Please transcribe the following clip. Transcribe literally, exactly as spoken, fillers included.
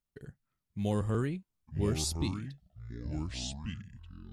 More hurry, worse speed. More speed.